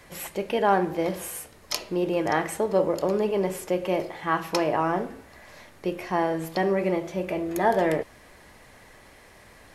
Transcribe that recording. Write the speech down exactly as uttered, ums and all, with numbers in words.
Stick it on this medium axle, but we're only going to stick it halfway on because then we're going to take another